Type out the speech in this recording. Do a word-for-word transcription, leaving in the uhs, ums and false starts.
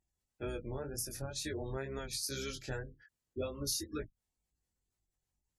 Evet, maalesef her şeyi onlinelaştırırken yanlışlıkla